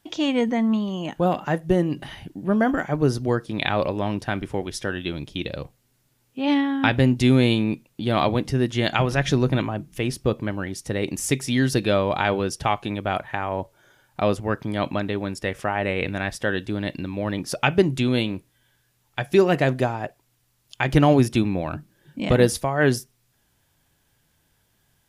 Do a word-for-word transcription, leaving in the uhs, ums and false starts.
dedicated than me. Well, I've been... Remember, I was working out a long time before we started doing keto. Yeah. I've been doing... You know, I went to the gym. I was actually looking at my Facebook memories today, and six years ago, I was talking about how I was working out Monday, Wednesday, Friday, and then I started doing it in the morning. So I've been doing... I feel like I've got... I can always do more. Yeah. But as far as